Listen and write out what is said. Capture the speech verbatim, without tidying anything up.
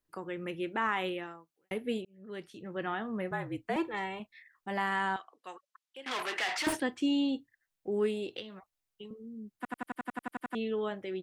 có cái mấy cái bài ờ, đấy vì vừa chị vừa nói mấy bài về Tết này, hoặc là có kết hợp với cả Just a Tea. Ui em em phát luôn, tại vì